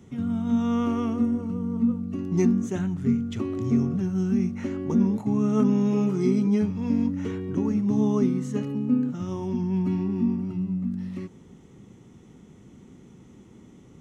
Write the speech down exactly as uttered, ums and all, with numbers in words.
Nhân gian về chọc nhiều nơi, bâng khuâng vì những đôi môi rất hồng.